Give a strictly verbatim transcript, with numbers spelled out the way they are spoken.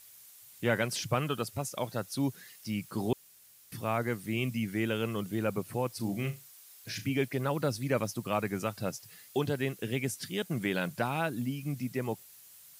Ja, ganz spannend und das passt auch dazu. Die Grundfrage, wen die Wählerinnen und Wähler bevorzugen, spiegelt genau das wider, was du gerade gesagt hast. Unter den registrierten Wählern, da liegen die Demokraten